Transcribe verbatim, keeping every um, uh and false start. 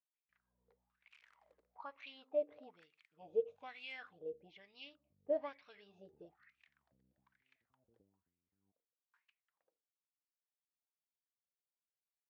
Propriété privée. Les extérieurs et les pigeonniers peuvent être visités.